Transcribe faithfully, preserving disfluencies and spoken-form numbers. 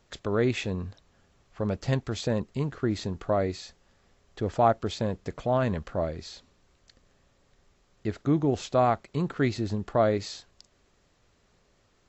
expiration from a ten percent increase in price to a five percent decline in price. If Google stock increases in price